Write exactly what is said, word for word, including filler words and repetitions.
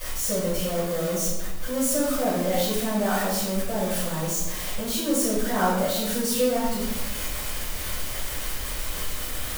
So the tailor rose, who was so clever that she found out how to make butterflies, and she was so proud that she flew straight after